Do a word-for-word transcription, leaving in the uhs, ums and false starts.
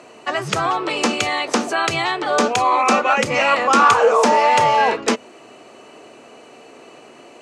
Con mi ex sabiendo todo lo que